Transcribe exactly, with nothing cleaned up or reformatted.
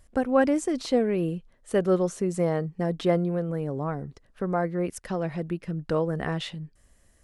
"But what is it, chérie?" said little Suzanne, now genuinely alarmed, for Marguerite's color had become dull and ashen.